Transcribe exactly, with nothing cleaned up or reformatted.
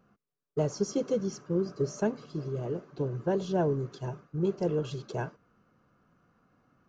La société dispose de cinq filiales dont Valjaonica Metalurgica.